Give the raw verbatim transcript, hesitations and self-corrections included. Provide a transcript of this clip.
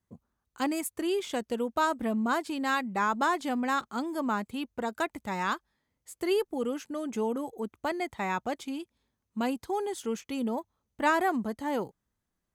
અને સ્ત્રી શતરૂપા બ્રહ્માજીના ડાબા જમણા અંગમાંથી પ્રકટ થયાં સ્ત્રી પુરુષનું જોડું ઉત્પન્ન થયા પછી મૈથુન સૃષ્ટિનો પ્રારંભ થયો.